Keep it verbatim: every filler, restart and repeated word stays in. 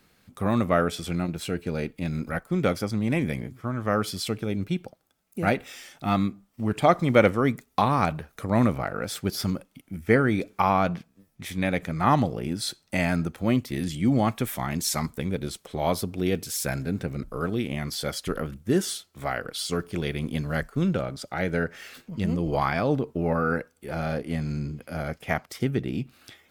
coronaviruses are known to circulate in raccoon dogs doesn't mean anything. Coronaviruses circulate in people, yeah. right? Um, we're talking about a very odd coronavirus with some very odd genetic anomalies, and the point is you want to find something that is plausibly a descendant of an early ancestor of this virus circulating in raccoon dogs, either mm-hmm. in the wild or uh, in uh, captivity.